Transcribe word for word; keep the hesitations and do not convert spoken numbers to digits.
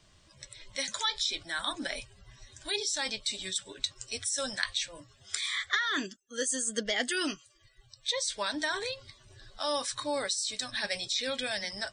They're quite cheap now, aren't they? We decided to use wood. It's so natural. And this is the bedroom. Just one, darling? Oh, of course. You don't have any children and not